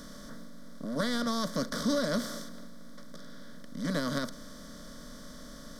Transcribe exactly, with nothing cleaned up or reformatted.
ran off a cliff, you now have